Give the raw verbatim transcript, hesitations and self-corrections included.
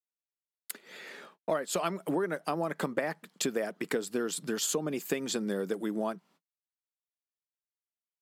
All right, so I'm we're gonna I want to come back to that because there's there's so many things in there that we want